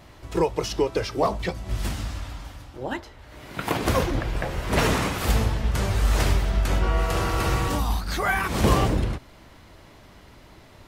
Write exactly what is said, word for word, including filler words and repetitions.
Proper Scottish welcome. What? Oh, crap!